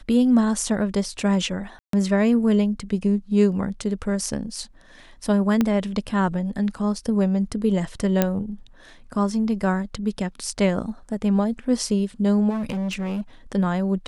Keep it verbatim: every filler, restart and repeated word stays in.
being master of this treasure, I was very willing to be good humoured to the persons, so I went out of the cabin and caused the women to be left alone, causing the guard to be kept still, that they might receive no more injury than I would